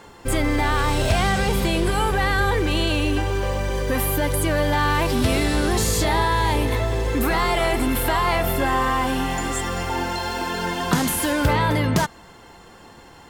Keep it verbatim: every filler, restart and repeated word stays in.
Tonight, everything around me reflects your light. You shine brighter than fireflies. I'm surrounded by